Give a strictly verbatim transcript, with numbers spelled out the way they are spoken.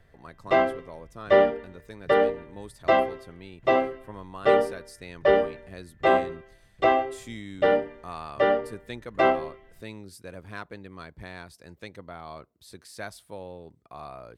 my clients with all the time, and the thing that's been most helpful to me from a mindset standpoint has been to uh, to think about things that have happened in my past and think about successful uh,